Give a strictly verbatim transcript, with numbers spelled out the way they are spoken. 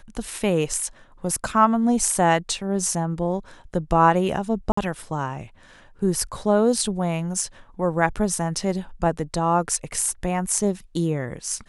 The face was commonly said to resemble the body of a butterfly, whose closed wings were represented by the dog's expansive ears.